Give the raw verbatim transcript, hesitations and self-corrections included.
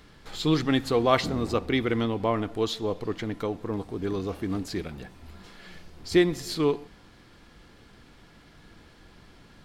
Službenica ovlaštena za privremeno obavljanje poslova pročelnika upravnog odjela za financiranje. Sjednici su